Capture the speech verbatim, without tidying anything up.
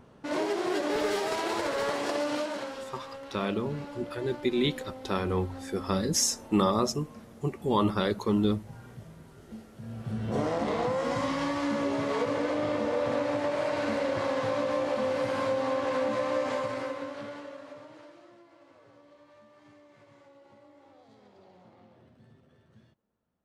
Fachabteilung und eine Belegabteilung für Hals-, Nasen- und Ohrenheilkunde.